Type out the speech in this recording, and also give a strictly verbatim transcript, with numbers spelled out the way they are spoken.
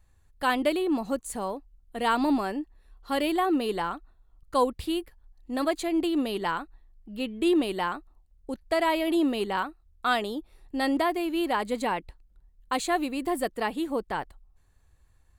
कांडली महोत्सव, राममन, हरेला मेला, कौठीग, नवचंडी मेला, गिड्डी मेला, उत्तरायणी मेला आणि नंदादेवी राजजाट अशा विविध जत्राही होतात.